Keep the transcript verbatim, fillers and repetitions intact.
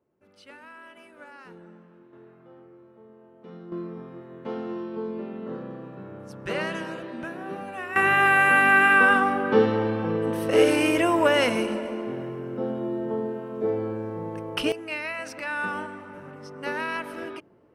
Johnny Ride. It's better to burn out and fade away. The king has gone, he's not forgiven.